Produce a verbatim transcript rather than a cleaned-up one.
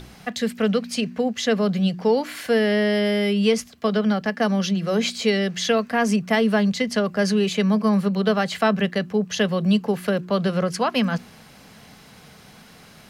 Czy w produkcji półprzewodników jest podobno taka możliwość? Przy okazji Tajwańczycy, okazuje się, mogą wybudować fabrykę półprzewodników pod Wrocławiem.